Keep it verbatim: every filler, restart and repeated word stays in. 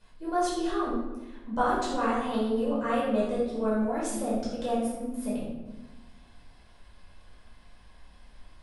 You must be home. But while hanging you, I admit that you are more sinned against than sinning.